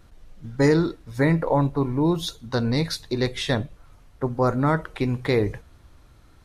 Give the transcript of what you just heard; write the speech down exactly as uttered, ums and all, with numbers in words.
Bell went on to lose the next election to Bernard Kincaid.